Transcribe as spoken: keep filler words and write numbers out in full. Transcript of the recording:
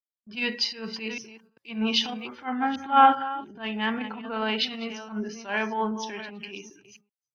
Due to this initial performance lag, dynamic compilation is undesirable in certain cases.